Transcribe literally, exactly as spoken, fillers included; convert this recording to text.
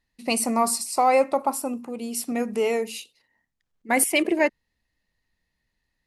Pensa, nossa, só eu tô passando por isso, meu Deus. Mas sempre vai.